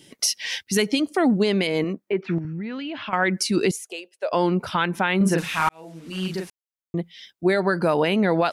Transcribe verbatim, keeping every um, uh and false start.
Because I think for women, it's really hard to escape the own confines of how we define where we're going or what